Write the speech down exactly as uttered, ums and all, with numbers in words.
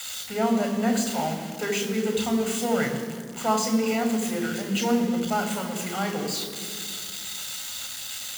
Beyond that next hall, there should be the tongue of flooring, crossing the amphitheater and joining the platform of the idols.